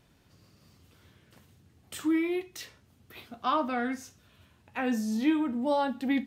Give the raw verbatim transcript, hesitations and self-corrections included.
Treat others as you would want to be